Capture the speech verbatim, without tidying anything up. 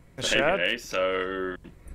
A shed? Okay, so